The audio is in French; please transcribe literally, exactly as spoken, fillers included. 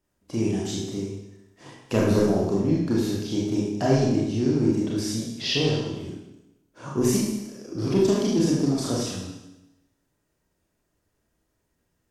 et l'impiété, car nous avons reconnu que ce qui était haï des dieux était aussi cher aux dieux. Aussi, je voudrais faire quitte de cette démonstration.